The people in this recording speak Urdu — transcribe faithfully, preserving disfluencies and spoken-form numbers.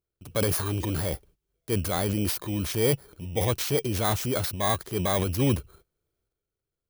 پریشان کن ہے کہ ڈرائیونگ اسکول سے بہت سے اضافی اسباق کے باوجود